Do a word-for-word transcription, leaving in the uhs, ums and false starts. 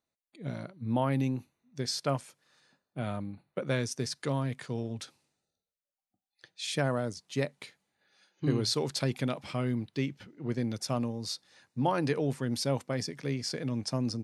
uh, mining this stuff. Um, but there's this guy called Sharaz Jek, who hmm. was sort of taken up home deep within the tunnels, mined it all for himself, basically, sitting on tons and